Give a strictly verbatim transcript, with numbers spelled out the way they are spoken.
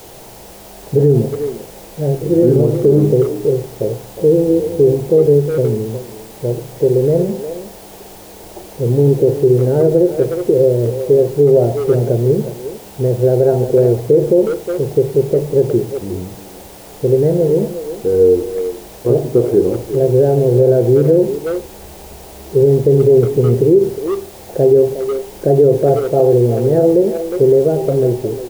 Bruma. Bruma tunte esta te tiempo de camino. Los elementos del mundo sin arbre que se suba sin camino, més la branca el seco que se suta aquí. Elementos de las ramas de la vida evidentemente sin gris, cayó, cayó paz Pablo y Merle, que le va con el pie.